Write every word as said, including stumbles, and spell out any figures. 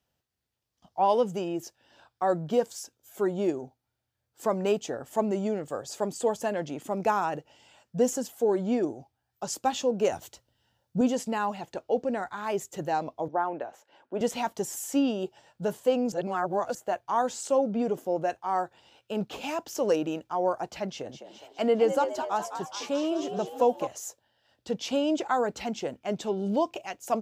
All of these are gifts for you from nature, from the universe, from source energy, from God. This is for you, a special gift. We just now have to open our eyes to them around us. We just have to see the things in our world that are so beautiful, that are encapsulating our attention. And it is up to us to change the focus, to change our attention, and to look at something